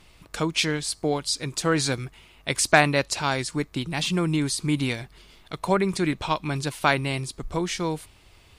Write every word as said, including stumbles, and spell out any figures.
culture, sports, and tourism expand their ties with the national news media, according to the Department of Finance proposal